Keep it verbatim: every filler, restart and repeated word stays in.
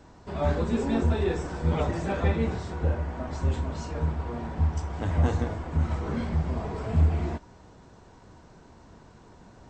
А, вот здесь место есть. Можно заходить сюда, там слышно всех.